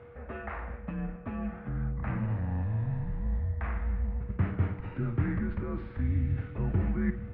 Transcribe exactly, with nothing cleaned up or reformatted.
Der Weg ist das Ziel, warum wir